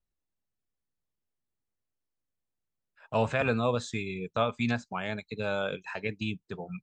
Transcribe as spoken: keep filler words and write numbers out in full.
هو فعلا اه بس طبعا في ناس معينه كده الحاجات دي بتبقى